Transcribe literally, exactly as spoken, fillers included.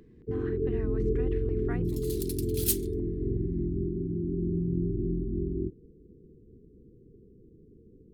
But I was dreadfully frightened.